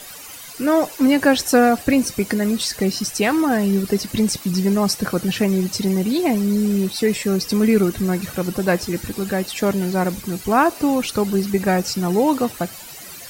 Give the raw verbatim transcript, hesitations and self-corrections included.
Ну, мне кажется, в принципе, экономическая система и вот эти принципы девяностых в отношении ветеринарии, они все еще стимулируют многих работодателей предлагать черную заработную плату, чтобы избегать налогов,